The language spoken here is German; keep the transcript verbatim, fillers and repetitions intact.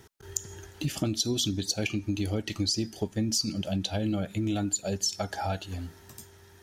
Die Franzosen bezeichneten die heutigen Seeprovinzen und einen Teil Neuenglands als Arkadien.